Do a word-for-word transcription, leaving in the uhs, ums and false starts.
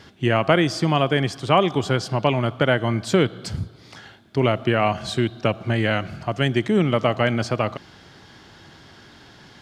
Ja päris jumalateenistuse alguses ma palun, et perekond Sööt tuleb ja süütab meie advendiküünlad, aga enne seda